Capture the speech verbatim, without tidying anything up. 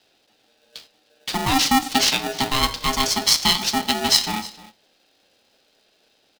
Commercial fishing demand is a substantial industry.